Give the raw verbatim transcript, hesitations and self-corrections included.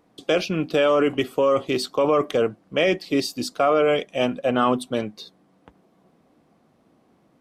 Dispersion theory before his coworker made his discovery and announcement.